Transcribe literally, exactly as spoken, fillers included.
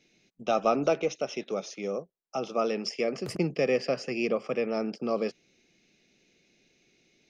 Davant d'aquesta situació, als valencians els interessa seguir ofrenant noves...